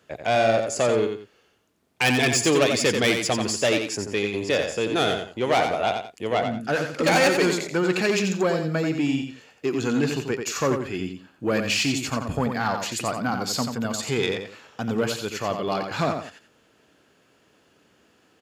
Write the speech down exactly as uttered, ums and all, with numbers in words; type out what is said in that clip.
Uh, so, and, and still, like you said, made some mistakes and things. Yeah, so no, you're right about that. You're right. Um, I, I, there, was, there was occasions when maybe it was a little bit tropey when she's trying to point out, she's like, nah, there's something else here, and the rest of the tribe are like, huh.